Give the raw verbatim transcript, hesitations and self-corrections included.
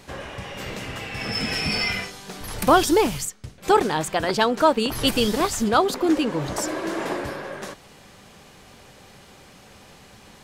Vols més? Torna a escanejar un codi i tindràs nous continguts.